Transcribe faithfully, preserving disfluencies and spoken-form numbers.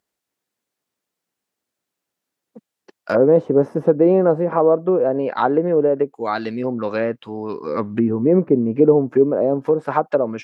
آآ ماشي، بس صدقيني نصيحة برضه يعني علّمي ولادِك وعلّميهم لغات وربّيهم، يمكن ييجي لهم في يوم من الأيام فرصة حتى لو مش